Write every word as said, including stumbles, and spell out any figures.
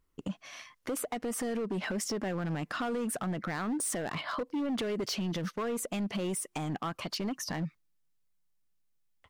This episode will be hosted by one of my colleagues on the ground, so I hope you enjoy the change of voice and pace, and I'll catch you next time.